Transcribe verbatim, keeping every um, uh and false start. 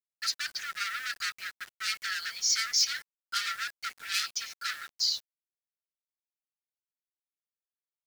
Es pot trobar una còpia completa de la llicència a la web de Creative Commons.